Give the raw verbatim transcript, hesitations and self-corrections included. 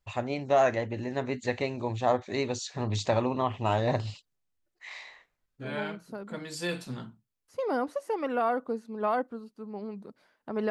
حنين بقى جايبين لنا بيتزا كينج ومش عارف ايه، بس كانوا bيشتغلونا واحنا عيال. Non Eh, so. camisettone. Sì, ma non so se è melhor coisa, melhor produto do mundo, a melhor